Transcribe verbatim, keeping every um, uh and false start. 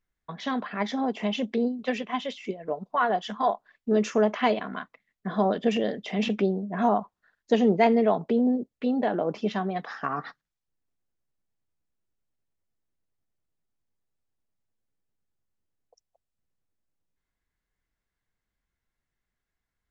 往上爬之后全是冰，就是它是雪融化了之后，因为出了太阳嘛，然后就是全是冰，然后就是你在那种冰冰的楼梯上面爬。